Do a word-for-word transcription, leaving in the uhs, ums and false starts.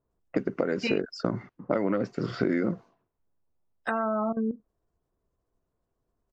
¿Qué te parece Sí. eso? ¿Alguna vez te ha sucedido? Ah,